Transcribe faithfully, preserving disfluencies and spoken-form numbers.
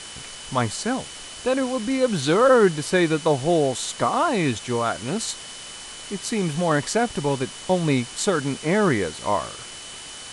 myself, that it would be absurd to say that the whole sky is gelatinous. It seems more acceptable that only certain areas are.